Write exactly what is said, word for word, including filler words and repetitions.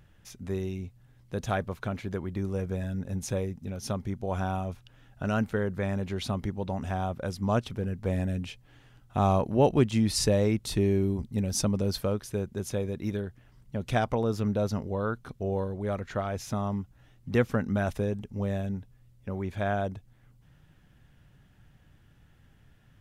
the the type of country that we do live in and say, you know, some people have an unfair advantage or some people don't have as much of an advantage. Uh, what would you say to, you know, some of those folks that, that say that either, you know, capitalism doesn't work or we ought to try some different method when, you know, we've had